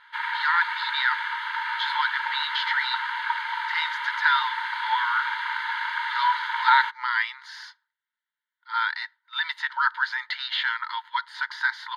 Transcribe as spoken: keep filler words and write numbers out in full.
Your medium, which is what mainstream tends to tell your young black minds, uh, it limited representation of what success looks